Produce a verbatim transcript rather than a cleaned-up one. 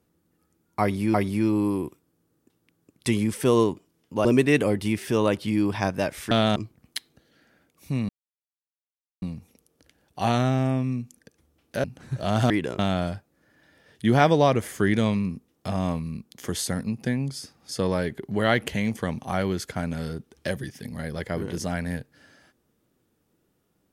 are you are you do you feel like limited, or do you feel like you have that freedom? Uh, hmm. Um. Uh, freedom. Uh, you have a lot of freedom um, for certain things. So, like, where I came from, I was kind of everything, right? Like, I would right. design it.